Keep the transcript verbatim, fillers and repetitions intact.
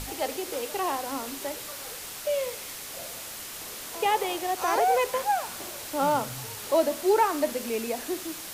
करके देख रहा आराम से। क्या देख रहा तारक मेहता? हाँ, वो तो पूरा अंदर तक ले लिया।